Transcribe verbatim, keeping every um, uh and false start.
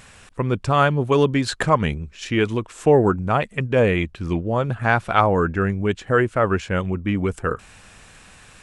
From the time of Willoughby's coming, she had looked forward night and day to the one half hour during which Harry Faversham would be with her.